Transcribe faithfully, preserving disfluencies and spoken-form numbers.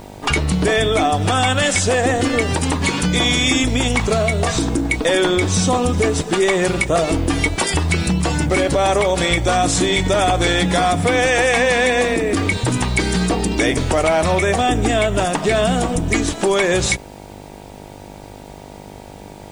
Del amanecer y mientras el sol despierta, preparo mi tacita de café. Temprano de mañana ya dispuesto.